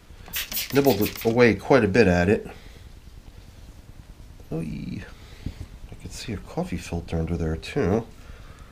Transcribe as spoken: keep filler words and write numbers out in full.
nibbled away quite a bit at it. Oh, I can see a coffee filter under there too.